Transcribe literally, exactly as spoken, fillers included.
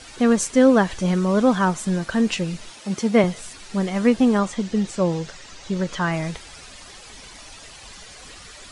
There was still left to him a little house in the country, and to this, when everything else had been sold, he retired.